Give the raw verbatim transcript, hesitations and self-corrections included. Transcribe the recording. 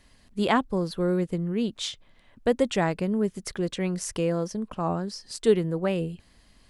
The apples were within reach, but the dragon, with its glittering scales and claws, stood in the way.